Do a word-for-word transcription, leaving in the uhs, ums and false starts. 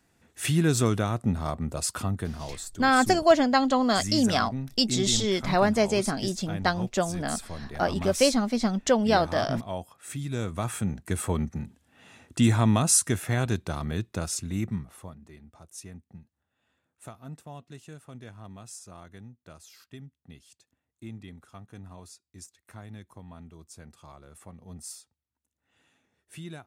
那这个过程当中呢，疫苗一直是台湾在这场疫情当中呢，呃，一个非常非常重要的。Die Hamas gefährdet damit das Leben von den Patienten. Verantwortliche von der Hamas sagen, das stimmt nicht. In dem Krankenhaus ist keine Kommandozentrale von uns. Viele